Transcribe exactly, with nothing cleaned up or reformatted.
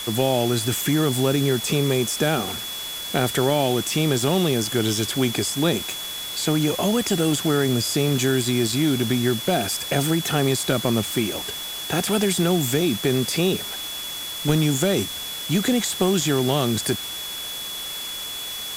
of all is the fear of letting your teammates down. After all, a team is only as good as its weakest link. So you owe it to those wearing the same jersey as you to be your best every time you step on the field. That's why there's no vape in team. When you vape, you can expose your lungs to